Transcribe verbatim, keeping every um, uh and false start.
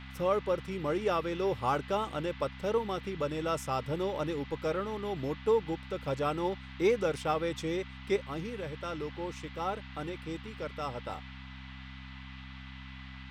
સ્થળ પરથી મળી આવેલો હાડકાં અને પથ્થરોમાંથી બનેલા સાધનો અને ઉપકરણોનો મોટો ગુપ્ત ખજાનો એ દર્શાવે છે કે અહીં રહેતા લોકો શિકાર અને ખેતી કરતા હતા.